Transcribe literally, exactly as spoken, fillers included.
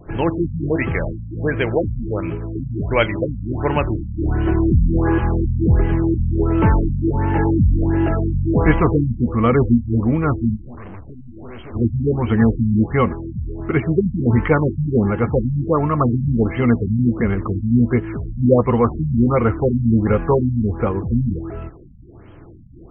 Noches Simbólicas, desde Washington, actualidad informativa. Estos son los titulares de algunas informaciones que recibimos en esta edición. Presidente mexicano pidió en la Casa Blanca una mayor inversión económica en el continente y la aprobación de una reforma migratoria en Estados Unidos.